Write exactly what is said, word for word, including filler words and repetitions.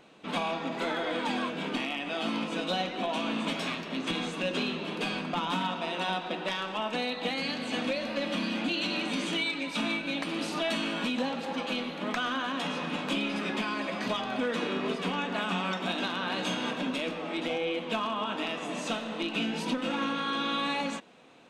Adams and Leghorns resist the beat, bobbing up and down while they're dancing with their feet. He's a singing, swinging rooster. He loves to improvise. He's the kind of clunker who was born to harmonize. And every day at dawn, as the sun begins to rise.